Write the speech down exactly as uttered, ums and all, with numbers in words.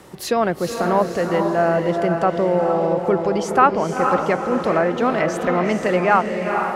Questa notte del, del tentato colpo di Stato, anche perché appunto la regione è estremamente legata